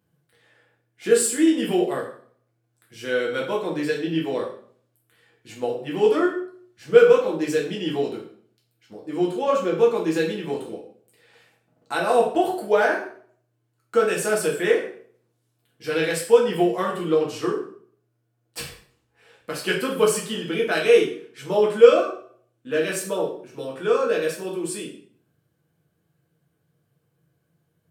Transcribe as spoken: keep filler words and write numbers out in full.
Je suis niveau un. Je me bats contre des ennemis niveau un. Je monte niveau deux. Je me bats contre des ennemis niveau deux. Je monte niveau trois. Je me bats contre des ennemis niveau trois. Alors pourquoi, connaissant ce fait, je ne reste pas niveau un tout le long du jeu? Parce que tout va s'équilibrer pareil. Je monte là, le reste monte. Je monte là, le reste monte aussi.